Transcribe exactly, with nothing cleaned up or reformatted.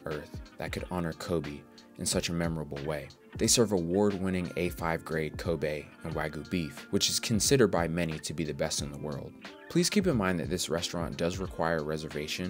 Earth that could honor Kobe in such a memorable way. They serve award-winning A five grade Kobe and Wagyu beef, which is considered by many to be the best in the world. Please keep in mind that this restaurant does require a reservation,